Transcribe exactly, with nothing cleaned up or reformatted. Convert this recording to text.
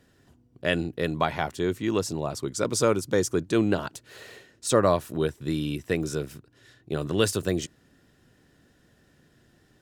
And and by have to, if you listen to last week's episode, it's basically do not start off with the things of, you know, the list of things.